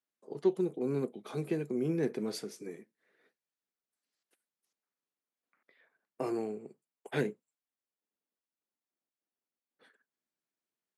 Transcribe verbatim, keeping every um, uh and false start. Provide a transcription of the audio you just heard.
男の子、女の子関係なくみんなやってましたですね。あのはい。